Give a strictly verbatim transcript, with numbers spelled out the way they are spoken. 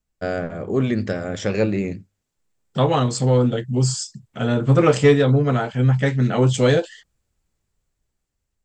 آه، قول لي انت شغال ايه؟ طبعا بس هقول لك بص، انا الفتره الاخيره دي عموما خلينا احكي لك من اول شويه.